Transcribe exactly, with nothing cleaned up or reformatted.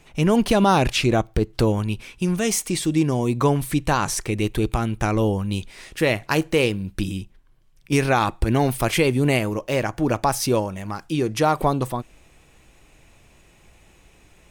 e non chiamarci rappettoni, investi su di noi gonfi tasche dei tuoi pantaloni. Cioè, ai tempi il rap non facevi un euro, era pura passione, ma io già quando fa...